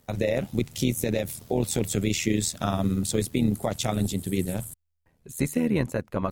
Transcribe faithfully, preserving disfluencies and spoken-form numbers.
are there with kids that have all sorts of issues. Um, so it's been quite challenging to be there. Caesarean said ka